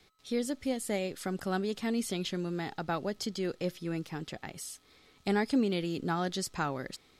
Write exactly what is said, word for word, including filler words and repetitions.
Here's a P S A from Columbia County Sanctuary Movement about what to do if you encounter ICE. In our community, knowledge is power.